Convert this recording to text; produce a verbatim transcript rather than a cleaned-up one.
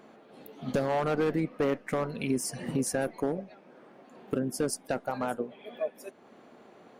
The honorary patron is Hisako, Princess Takamado.